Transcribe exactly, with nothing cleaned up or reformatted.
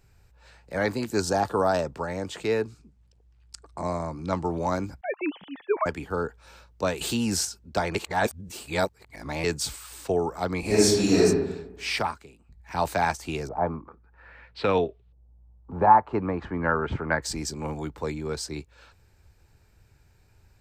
And I think the Zachariah Branch kid, um, number one, I think he still might be hurt, but he's dynamic. Yep, my head's for. I mean, his he is shocking how fast he is. I'm so that kid makes me nervous for next season when we play U S C.